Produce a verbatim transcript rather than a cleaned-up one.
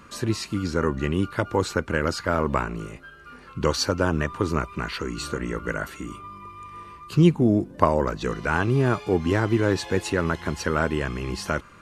austrijskih zarobljenika posle prelaska Albanije, do sada nepoznat našoj historiografiji. Knjigu Paola Đordanija objavila je specijalna kancelarija ministarstva